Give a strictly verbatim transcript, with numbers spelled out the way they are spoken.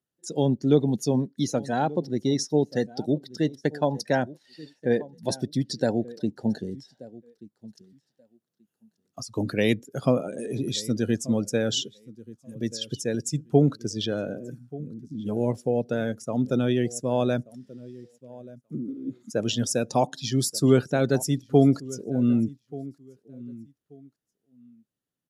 Und schauen wir zum Isar Gräber. Der Regierungsrat hat den Rücktritt bekannt gegeben. Äh, was bedeutet der Rücktritt konkret? Also konkret ist es natürlich jetzt mal zuerst ein bisschen spezieller Zeitpunkt. Das ist ein Jahr vor den Gesamterneuerungswahlen. Sehr wahrscheinlich sehr taktisch ausgesucht, auch der Zeitpunkt. Und